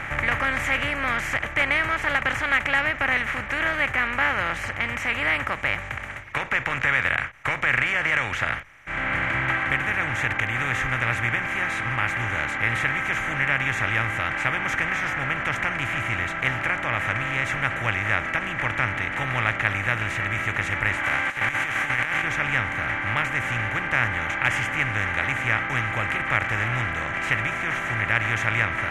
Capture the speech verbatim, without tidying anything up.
Lo conseguimos. Tenemos a la persona clave para el futuro de Cambados. Enseguida en COPE. COPE Pontevedra. COPE Ría de Arousa. Perder a un ser querido es una de las vivencias más duras. En Servicios Funerarios Alianza sabemos que en esos momentos tan difíciles el trato a la familia es una cualidad tan importante como la calidad del servicio que se presta. Servicios Funerarios Alianza, más de cincuenta años asistiendo en Galicia o en cualquier parte del mundo. Servicios Funerarios Alianza.